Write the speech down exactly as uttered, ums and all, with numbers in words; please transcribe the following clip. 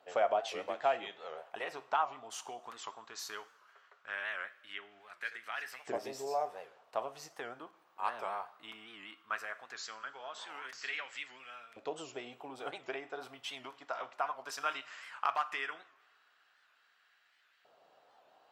foi abatido, foi abatido e caiu. É. Aliás, eu tava em Moscou quando isso aconteceu. É, e eu até dei várias entrevistas. Fazendo lá, velho. Tava visitando. Ah, é, tá. E, mas aí aconteceu um negócio, eu entrei ao vivo na, em todos os veículos, eu entrei transmitindo o que tá, o que estava acontecendo ali. Abateram